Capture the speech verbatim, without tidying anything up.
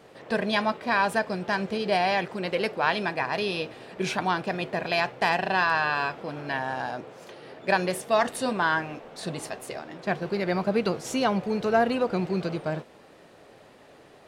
torniamo a casa con tante idee, alcune delle quali magari riusciamo anche a metterle a terra con eh, grande sforzo ma soddisfazione. Certo, quindi abbiamo capito sia un punto d'arrivo che un punto di partenza.